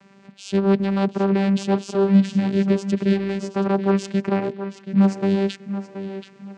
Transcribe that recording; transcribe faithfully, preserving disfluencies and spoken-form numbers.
Сегодня мы отправляемся в солнечный и гостеприимный Ставропольский край. Настоящий, настоящий.